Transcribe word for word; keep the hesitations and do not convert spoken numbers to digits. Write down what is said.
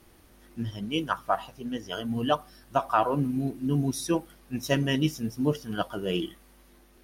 Mhenni neɣ Ferḥat Imaziɣ Imula d aqerru n umussu n Tamanit n Tmurt n Leqbayel.